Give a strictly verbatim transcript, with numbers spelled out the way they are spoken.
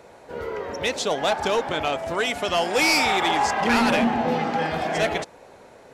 Mitchell left open, a three for the lead. He's got it. Second.